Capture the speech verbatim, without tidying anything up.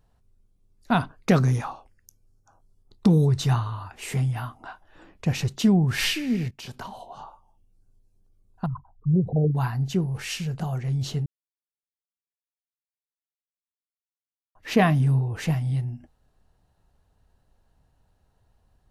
啊，这个要多加宣扬啊！这是救世之道啊！啊，如何挽救世道人心？善有善因，